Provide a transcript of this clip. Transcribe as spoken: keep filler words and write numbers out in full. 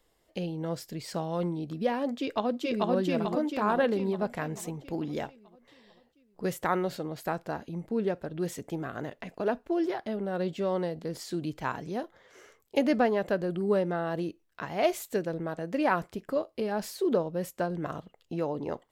e i nostri sogni di viaggi, oggi vi voglio raccontare le mie vacanze in Puglia. Quest'anno sono stata in Puglia per due settimane. Ecco, la Puglia è una regione del sud Italia ed è bagnata da due mari, a est dal Mar Adriatico e a sud-ovest dal Mar Ionio.